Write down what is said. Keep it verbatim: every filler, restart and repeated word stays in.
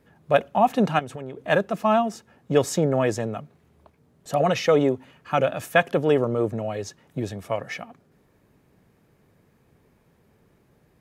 But oftentimes when you edit the files, you'll see noise in them. So I want to show you how to effectively remove noise using Photoshop.